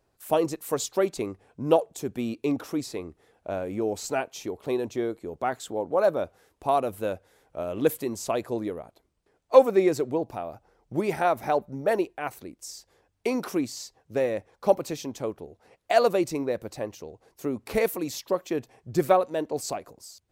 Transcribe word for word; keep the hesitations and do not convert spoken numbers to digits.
finds it frustrating not to be increasing uh, your snatch, your clean and jerk, your back squat, whatever part of the uh, lifting cycle you're at. Over the years at Willpower, we have helped many athletes increase their competition total, elevating their potential through carefully structured developmental cycles.